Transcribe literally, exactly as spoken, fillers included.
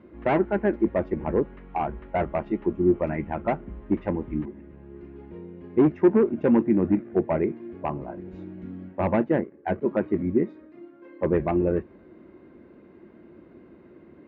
চার কাঠার এপাশে ভারত আর তার পাশে কচুরিপানায় ঢাকা ইছামতি নদী। এই ছোট ইছামতি নদীর ওপারে বাংলাদেশ। ভাবা যায় এত কাছে বিদেশ, তবে বাংলাদেশ